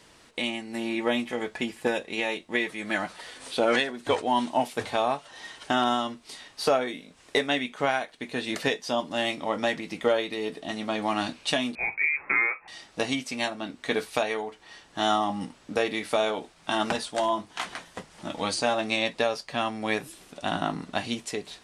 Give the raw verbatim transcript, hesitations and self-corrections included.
in the Range Rover P thirty-eight rear view mirror. So here we've got one off the car. Um, so it may be cracked because you've hit something, or it may be degraded and you may want to change. The heating element could have failed. Um, they do fail, and this one that we're selling here does come with um, a heated